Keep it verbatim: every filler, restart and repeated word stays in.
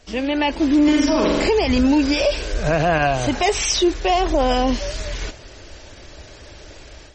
Je mets ma combinaison, comme elle est mouillée, ah. C'est pas super... Euh...